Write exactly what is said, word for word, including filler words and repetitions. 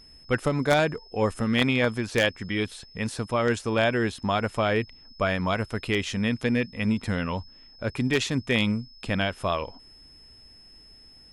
but from God or from any of his attributes, insofar as the latter is modified by a modification infinite and eternal, a conditioned thing cannot follow.